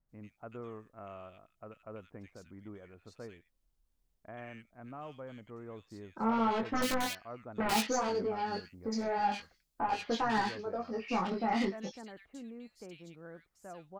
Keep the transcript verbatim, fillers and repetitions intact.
in other uh, other other things that we do as a society. And and now biomaterials is 啊，他说主要是往这边就是呃吃饭啊什么都很爽，就感觉很。